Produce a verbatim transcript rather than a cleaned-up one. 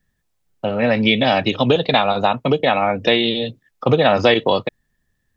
ờ, nên là nhìn à, thì không biết cái nào là rắn, không biết cái nào là dây, không biết cái nào là dây của